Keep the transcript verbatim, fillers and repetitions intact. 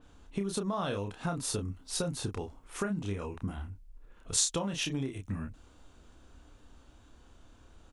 He was a mild, handsome, sensible, friendly old man, astonishingly ignorant.